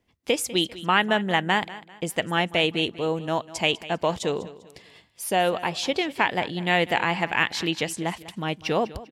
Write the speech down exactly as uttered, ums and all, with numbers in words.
This week, my mum lemma is that my baby will not take a bottle. So I should in fact let you know that I have actually just left my job